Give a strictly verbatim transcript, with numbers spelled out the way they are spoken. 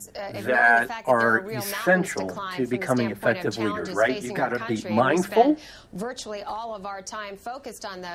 that are essential to becoming effective leaders, right? You've got to be mindful. Virtually all of our time focused on those.